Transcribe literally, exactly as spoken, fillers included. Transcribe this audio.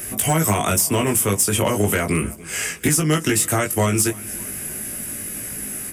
teurer als neunundvierzig Euro werden. Diese Möglichkeit wollen sie